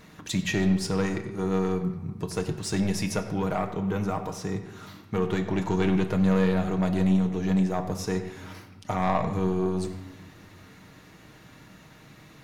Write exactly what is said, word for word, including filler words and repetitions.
příčin museli v podstatě poslední měsíc a půl hrát obden zápasy. Bylo to i kvůli covidu, kde tam měli nahromaděný, odložený zápasy a